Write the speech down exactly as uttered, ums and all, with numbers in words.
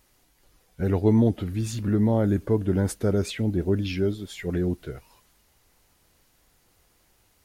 Elle remonte visiblement à l'époque de l'installation des religieuses sur les hauteurs.